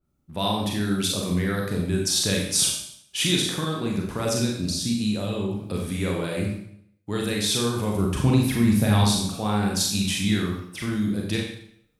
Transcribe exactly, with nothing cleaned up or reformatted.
Volunteers of America Mid-States. She is currently the president and C E O of V O A, where they serve over twenty-three thousand clients each year through addic-